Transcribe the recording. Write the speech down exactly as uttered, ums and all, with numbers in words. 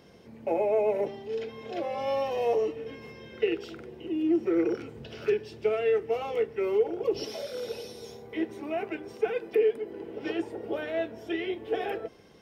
Oh, oh, it's evil. It's diabolical. It's lemon scented. This plan C can't